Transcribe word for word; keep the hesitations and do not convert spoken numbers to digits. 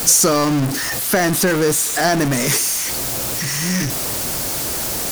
some fan service anime.